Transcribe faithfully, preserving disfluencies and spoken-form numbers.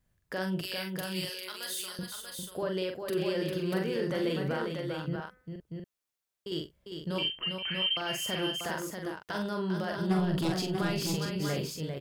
ꯀꯪꯒꯦꯔ ꯇꯨꯔꯦꯜ ꯑꯃꯁꯨꯡ ꯀꯣꯂꯦꯕ ꯇꯨꯔꯦꯜꯒꯤ ꯃꯔꯤꯜꯗ ꯂꯩꯕ ꯅꯣꯛꯄ ꯁꯔꯨꯛꯇ ꯑꯉꯝꯕ ꯅꯨꯡꯒꯤ ꯆꯤꯡꯃꯥꯏꯁꯤꯡ ꯂꯩ꯫